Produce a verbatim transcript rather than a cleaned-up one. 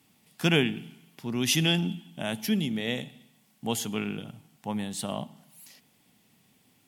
그를 부르시는 주님의 모습을 보면서